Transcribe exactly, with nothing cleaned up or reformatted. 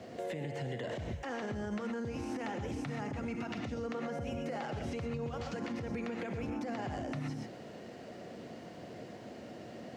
Finna turn it up. I'm Mona Lisa, Lisa, got me poppin' chula mamacita, fixing you up like a cherry margaritas.